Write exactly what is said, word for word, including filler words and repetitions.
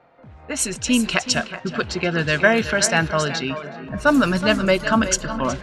This is Team Ketchup, who put together their very first anthology, and some of them had never made comics before.